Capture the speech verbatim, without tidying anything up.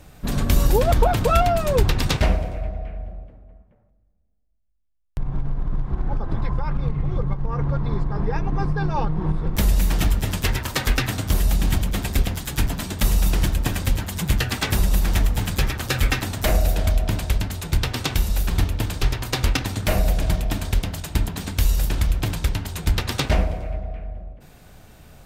Oh, ma tu ti fermi in curva, porco disco, andiamo con ste Lotus.